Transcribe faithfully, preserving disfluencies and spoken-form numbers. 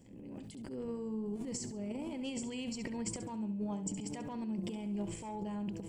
And we want to go this way. And these leaves, you can only step on them once. If you step on them again, you'll fall down to the